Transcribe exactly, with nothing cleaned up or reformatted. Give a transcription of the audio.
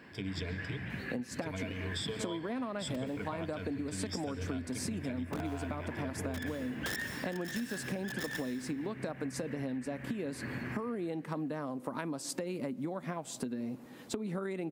and stature. So he ran on ahead and climbed up into a sycamore tree to see him, for he was about to pass that way. And when Jesus came to the place, he looked up and said to him, Zacchaeus, hurry and come down, for I must stay at your house today. So he hurried and